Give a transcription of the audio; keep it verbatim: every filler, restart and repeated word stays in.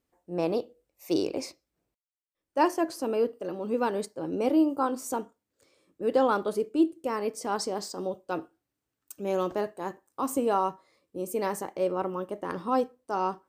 meni fiilis. Tässä jaksossa mä juttelen mun hyvän ystävän Merin kanssa. Me jutellaan tosi pitkään itse asiassa, mutta meillä on pelkkää asiaa, niin sinänsä ei varmaan ketään haittaa.